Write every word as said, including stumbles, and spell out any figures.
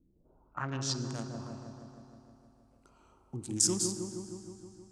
Alle Schilder. Und Jesus?